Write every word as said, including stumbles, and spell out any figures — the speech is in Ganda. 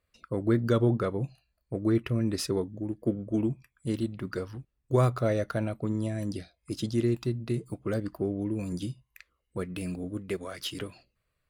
ogw'eggabogabo ogwetondese waggulu ku ggulu eriddugavu gwakaayakana ku nnyanja ekigireetedde okulabika obulungi wadde ng'obudde bwa kiro.